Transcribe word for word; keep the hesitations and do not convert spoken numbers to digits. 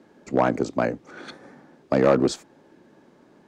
wine because my my yard was